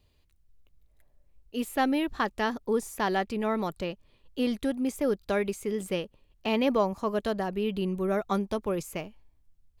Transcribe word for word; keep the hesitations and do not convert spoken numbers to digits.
ইছামিৰ ফাতাহ উছ সালাতিনৰ মতে, ইলটুটমিছে উত্তৰ দিছিল যে এনে বংশগত দাবীৰ দিনবোৰৰ অন্ত পৰিছে।